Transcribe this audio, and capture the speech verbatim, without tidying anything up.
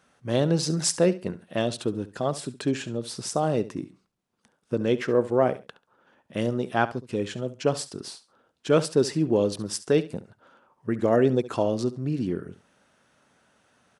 Man is mistaken as to the constitution of society, the nature of right, and the application of justice, just as he was mistaken regarding the cause of meteors.